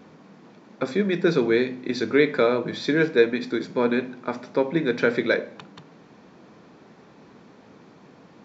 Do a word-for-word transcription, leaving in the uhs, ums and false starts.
A few metres away is a grey car with serious damage to its bonnet after toppling a traffic light.